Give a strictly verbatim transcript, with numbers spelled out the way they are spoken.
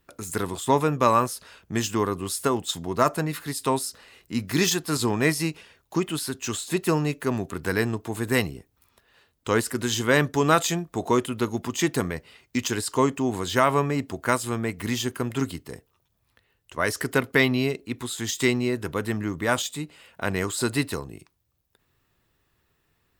здравословен баланс между радостта от свободата ни в Христос и грижата за онези, които са чувствителни към определено поведение. Той иска да живеем по начин, по който да го почитаме и чрез който уважаваме и показваме грижа към другите. Това иска търпение и посвещение да бъдем любящи, а не осъдителни.